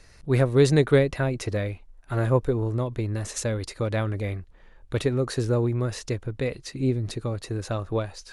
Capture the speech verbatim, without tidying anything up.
We have risen a great height today, and I hope it will not be necessary to go down again, but it looks as though we must dip a bit even to go to the southwest.